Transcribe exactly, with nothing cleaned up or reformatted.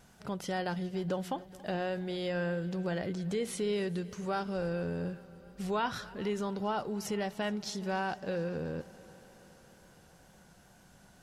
quand il y a l'arrivée d'enfants. Euh, mais euh, donc voilà, l'idée c'est de pouvoir euh, voir les endroits où c'est la femme qui va euh,